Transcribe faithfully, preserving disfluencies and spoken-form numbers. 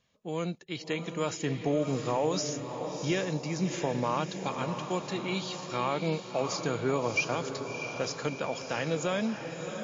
Und ich denke, du hast den Bogen raus. Hier in diesem Format beantworte ich Fragen aus der Hörerschaft. Das könnte auch deine sein.